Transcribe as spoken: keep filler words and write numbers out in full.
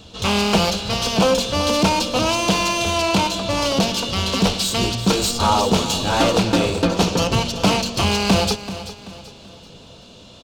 Sleepless hours, night and day.